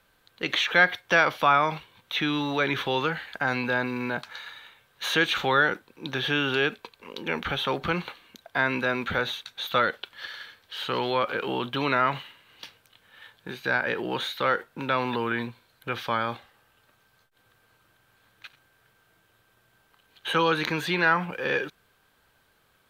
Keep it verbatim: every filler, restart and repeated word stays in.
extract that file to any folder and then search for it. This is it. I'm gonna press open and then press start. So what it will do now is that it will start downloading the file. So as you can see now, it